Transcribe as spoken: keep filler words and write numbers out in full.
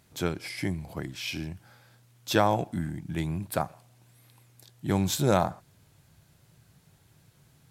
这训诲师，交与灵长。勇士啊，